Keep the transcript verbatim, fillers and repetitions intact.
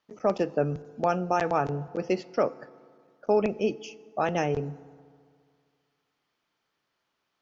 He prodded them one by one with his crook, calling each by name.